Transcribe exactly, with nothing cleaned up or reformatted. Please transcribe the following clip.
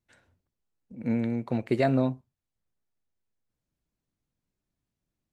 Mm, como que ya no.